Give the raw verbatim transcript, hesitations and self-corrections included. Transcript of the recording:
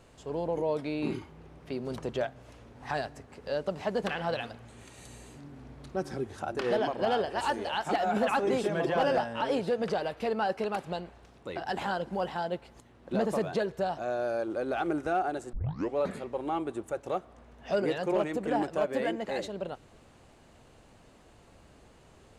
سرور الروقي في منتجع حياتك. طب تحدثنا عن هذا العمل. لا تحرق خالد. لا لا لا لا لا لا من عطني لا لا لا اي مجالك، كلمات كلمات من؟ طيب الحانك مو الحانك؟ متى سجلته؟ آه العمل ذا انا سجلت في البرنامج بفتره. حلو، يعني ترتب له ترتب له انك عشان البرنامج.